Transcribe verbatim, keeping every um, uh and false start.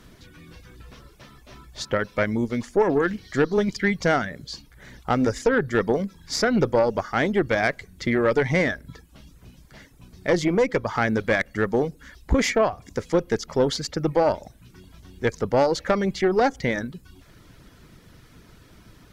Start by moving forward, dribbling three times. On the third dribble, send the ball behind your back to your other hand. As you make a behind-the-back dribble, push off the foot that's closest to the ball. If the ball is coming to your left hand,